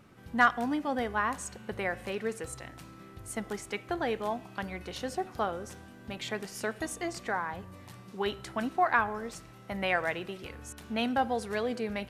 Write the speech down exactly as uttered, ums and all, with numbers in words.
Not only will they last, but they are fade resistant. Simply stick the label on your dishes or clothes, make sure the surface is dry, wait twenty-four hours, and they are ready to use. Name bubbles really do make